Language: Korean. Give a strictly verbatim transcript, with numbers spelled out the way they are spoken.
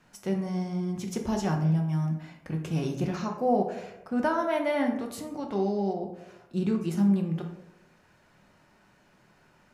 그때는 찝찝하지 않으려면 그렇게 얘기를 하고, 그 다음에는 또 친구도 이육이삼 님도